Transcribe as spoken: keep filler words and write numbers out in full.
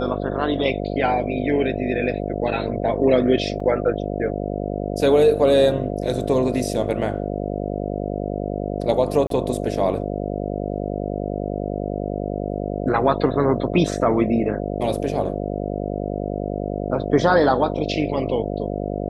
la Ferrari vecchia migliore ti direi l'F quaranta o la duecentocinquanta G T O. Sai quale, quale è sottovalutatissima per me? La quattrocentottantotto speciale. La quattrocentottantotto pista vuoi dire? No, la speciale. La speciale è la quattrocentocinquantotto.